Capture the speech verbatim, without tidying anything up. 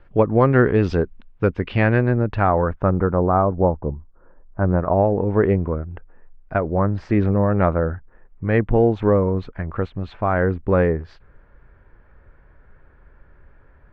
What wonder is it that the cannon in the tower thundered a loud welcome, and that all over England, at one season or another, maypoles rose and Christmas fires blazed?